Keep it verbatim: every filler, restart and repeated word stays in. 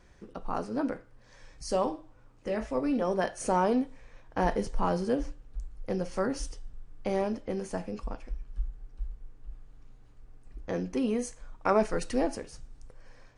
a positive number. So, therefore we know that sine uh, is positive in the first and in the second quadrant. And these are my first two answers.